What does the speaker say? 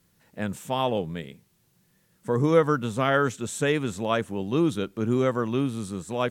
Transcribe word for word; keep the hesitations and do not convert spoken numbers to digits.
and follow me. For whoever desires to save his life will lose it, but whoever loses his life